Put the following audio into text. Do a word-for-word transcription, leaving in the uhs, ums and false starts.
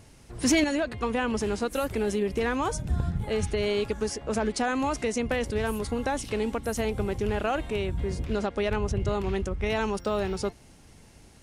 Pues sí, nos dijo que confiáramos en nosotros, que nos divirtiéramos, este, que pues, o sea, lucháramos, que siempre estuviéramos juntas y que no importa si alguien cometió un error, que pues nos apoyáramos en todo momento, que diéramos todo de nosotros.